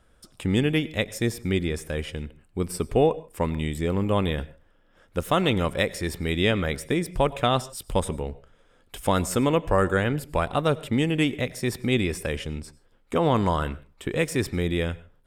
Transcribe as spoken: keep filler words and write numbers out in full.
community access media station with support from New Zealand On Air. The funding of Access Media makes these podcasts possible. To find similar programs by other community access media stations, go online to access media